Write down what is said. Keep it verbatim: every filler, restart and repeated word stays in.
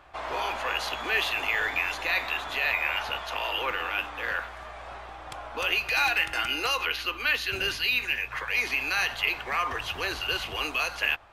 Going for a submission here against Cactus Jack. That's a tall order right there. But he got it. Another submission this evening. Crazy night. Jake Roberts wins this one by tap.